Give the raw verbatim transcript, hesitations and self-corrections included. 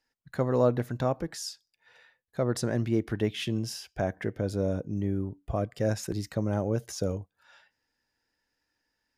We covered a lot of different topics. Covered some N B A predictions. Pack Drip has a new podcast that he's coming out with, so